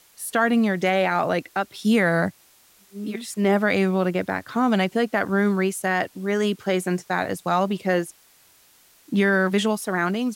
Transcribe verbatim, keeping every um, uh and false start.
starting your day out like up here, you're just never able to get back home. And I feel like that room reset really plays into that as well, because your visual surroundings